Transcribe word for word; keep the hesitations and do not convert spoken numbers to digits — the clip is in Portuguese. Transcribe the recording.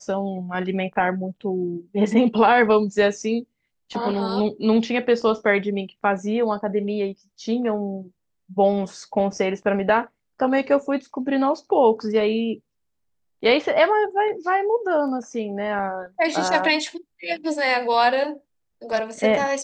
alimentar muito exemplar, vamos dizer assim. Tipo, não, Aham. não, não tinha pessoas perto de mim que faziam academia e que tinham bons conselhos para me dar. Então, meio que eu fui descobrindo aos poucos. E aí, e aí cê- é, uma- vai, vai mudando, assim, né? A, A gente a, aprende com os erros, né? Agora, agora você é, tá